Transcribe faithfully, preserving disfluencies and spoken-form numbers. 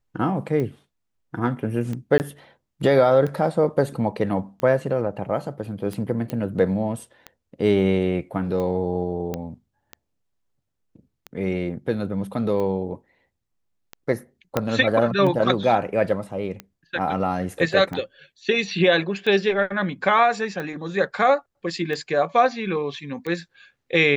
Ah, ok. Ah, entonces, pues, llegado el caso, pues como que no puedes ir a la terraza, pues entonces simplemente nos vemos eh, cuando, eh, pues nos vemos cuando, pues, cuando nos Sí, vayamos a cuando, encontrar el cuando lugar y vayamos a ir a, a exacto, la exacto. discoteca. Sí, si algo ustedes llegan a mi casa y salimos de acá, pues si les queda fácil o si no, pues